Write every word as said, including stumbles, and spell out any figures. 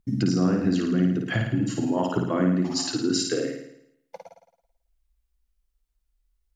design has remained the pattern for marker bindings to this day.